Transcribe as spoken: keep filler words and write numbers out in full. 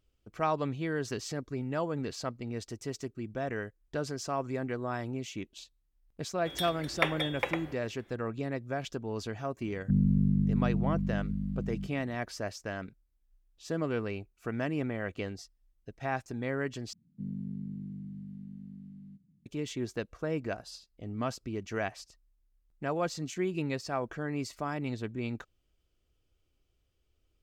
The problem here is that simply knowing that something is statistically better doesn't solve the underlying issues. It's like telling someone in a food desert that organic vegetables are healthier. They might want them, but they can't access them. Similarly, for many Americans, the path to marriage and issues that plague us and must be addressed. Now, what's intriguing is how Kearney's findings are being